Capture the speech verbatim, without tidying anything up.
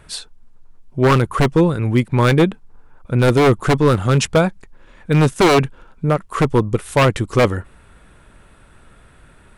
one a cripple and weak-minded, another a cripple and hunchback, and the third not crippled but far too clever.